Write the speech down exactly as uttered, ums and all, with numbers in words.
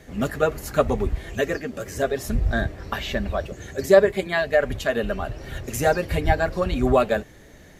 መክበብ ስከበቡኝ ነገር ግን በእግዚአብሔር ስም አሸንፋቸው እግዚአብሔር ከኛ ጋር ብቻ አይደለም ማለት እግዚአብሔር ከኛ ጋር ከሆነ ይዋጋል